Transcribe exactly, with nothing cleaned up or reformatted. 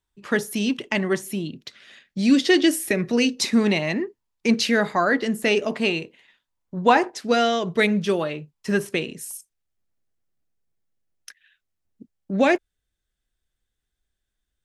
perceived and received. You should just simply tune in into your heart and say, okay, what will bring joy to the space? What